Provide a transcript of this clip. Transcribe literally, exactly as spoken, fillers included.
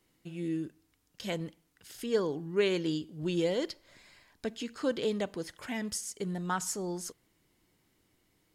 You can feel really weird, but you could end up with cramps in the muscles.